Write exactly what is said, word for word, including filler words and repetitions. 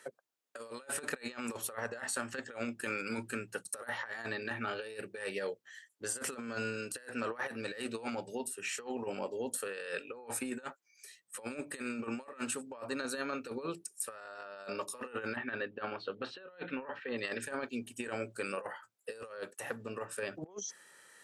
والله فكرة جامدة بصراحة، دي أحسن فكرة ممكن ممكن تقترحها، يعني إن إحنا نغير بيها جو. بالذات لما من ساعة ما الواحد من العيد وهو مضغوط في الشغل ومضغوط في اللي هو فيه ده، فممكن بالمرة نشوف بعضنا زي ما أنت قلت، فنقرر إن إحنا نديها مصيف. بس إيه رأيك نروح فين؟ يعني في أماكن كتيرة ممكن نروح، إيه رأيك تحب نروح فين؟ بص